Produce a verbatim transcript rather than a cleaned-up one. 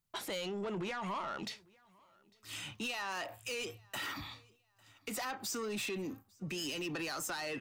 nothing when we are harmed. Yeah, it... It absolutely shouldn't be anybody outside